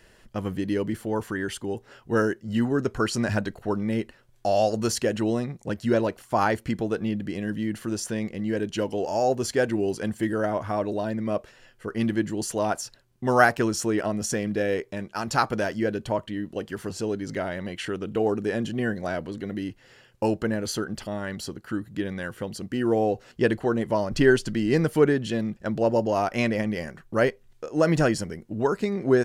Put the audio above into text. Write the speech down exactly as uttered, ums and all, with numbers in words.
of a video before for your school where you were the person that had to coordinate all the scheduling? Like you had like five people that needed to be interviewed for this thing, and you had to juggle all the schedules and figure out how to line them up for individual slots miraculously on the same day. And on top of that, you had to talk to you like your facilities guy and make sure the door to the engineering lab was going to be open at a certain time so the crew could get in there, film some B-roll. You had to coordinate volunteers to be in the footage and, and blah, blah, blah, and, and, and, right? Let me tell you something. Working with